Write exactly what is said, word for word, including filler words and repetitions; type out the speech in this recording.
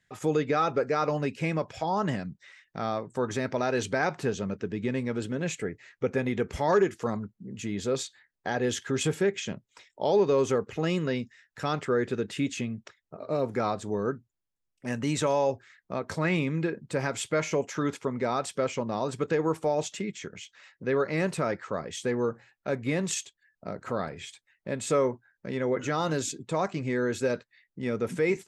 fully God, but God only came upon him, uh, for example, at his baptism at the beginning of his ministry. But then he departed from Jesus at his crucifixion. All of those are plainly contrary to the teaching of God's word. And these all uh, claimed to have special truth from God, special knowledge, but they were false teachers. They were anti-Christ. They were against uh, Christ. And so, you know, what John is talking here is that, you know, the faith